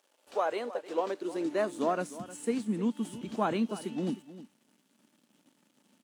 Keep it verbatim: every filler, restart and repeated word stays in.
quarenta quilômetros em dez horas, seis minutos e quarenta segundos.